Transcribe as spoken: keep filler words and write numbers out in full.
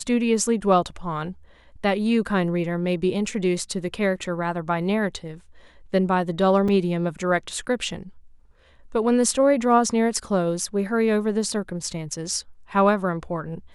studiously dwelt upon, that you, kind reader, may be introduced to the character rather by narrative than by the duller medium of direct description. But when the story draws near its close, we hurry over the circumstances, however important,